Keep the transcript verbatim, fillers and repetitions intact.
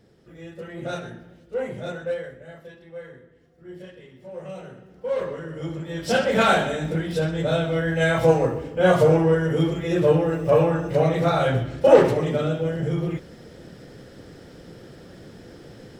Again, three hundred, three hundred there, now fifty where, three fifty, four hundred, four we're moving again, seventy-five, and three seventy-five where, now four, now four we're moving again, four and four and twenty-five, four twenty-five we're moving again.